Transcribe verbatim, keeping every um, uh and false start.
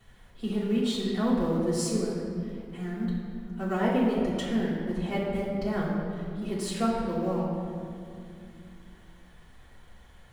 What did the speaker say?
He had reached an elbow of the sewer, and, arriving at the turn with head bent down, he had struck the wall.